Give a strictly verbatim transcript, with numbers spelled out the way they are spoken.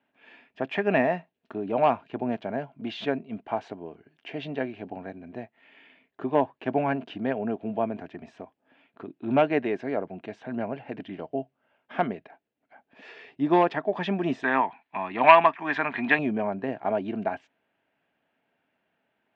자, 최근에 그 영화 개봉했잖아요. 미션 임파서블 최신작이 개봉을 했는데 그거 개봉한 김에 오늘 공부하면 더 재밌어. 그 음악에 대해서 여러분께 설명을 해드리려고 합니다. 이거 작곡하신 분이 있어요. 어, 영화 음악 쪽에서는 굉장히 유명한데 아마 이름 나